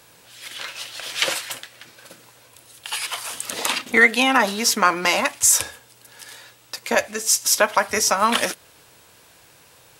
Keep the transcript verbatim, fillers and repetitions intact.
Here again, I use my mats to cut this stuff like this on.